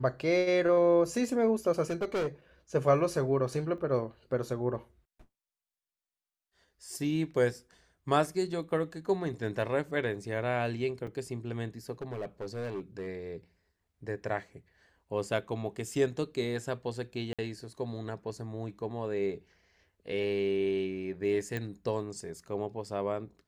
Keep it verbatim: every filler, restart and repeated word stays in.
Vaquero, sí, sí me gusta, o sea, siento que se fue a lo seguro, simple pero, pero seguro. Sí, pues más que yo creo que como intentar referenciar a alguien, creo que simplemente hizo como la pose del- de, de traje. O sea, como que siento que esa pose que ella hizo es como una pose muy como de, eh, de ese entonces, cómo posaban